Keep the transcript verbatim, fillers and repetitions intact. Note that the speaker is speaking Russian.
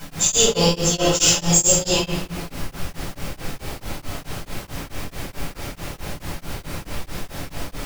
степень девушек на земле.